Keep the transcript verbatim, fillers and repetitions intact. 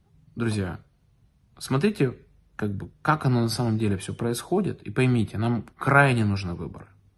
Друзья, смотрите, как бы, как оно на самом деле все происходит, и поймите, нам крайне нужны выборы.